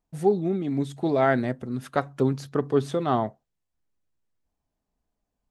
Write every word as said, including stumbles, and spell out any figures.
volume muscular, né, para não ficar tão desproporcional.